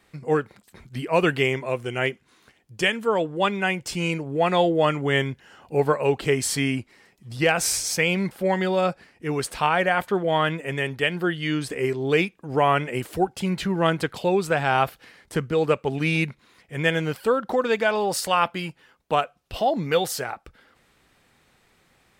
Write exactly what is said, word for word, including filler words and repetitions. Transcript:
or the other game of the night. Denver, a one nineteen one oh one win over O K C. Yes, same formula. It was tied after one, and then Denver used a late run, a fourteen two run to close the half to build up a lead. And then in the third quarter, they got a little sloppy, but Paul Millsap